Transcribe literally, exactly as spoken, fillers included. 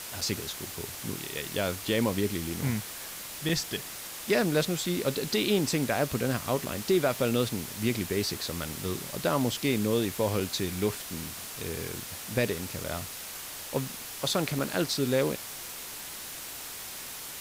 Jeg har sikkerhedssko på. Nu, jeg, jeg jammer virkelig lige nu. Mm. Hvis det. Jamen lad os nu sige, og det, det er en ting, der er på den her outline. Det er i hvert fald noget sådan virkelig basic, som man ved. Og der er måske noget i forhold til luften, øh, hvad det end kan være. Og, og sådan kan man altid lave